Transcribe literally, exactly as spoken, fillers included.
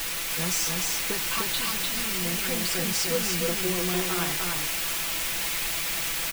With patches and crimson swimming before my eyes.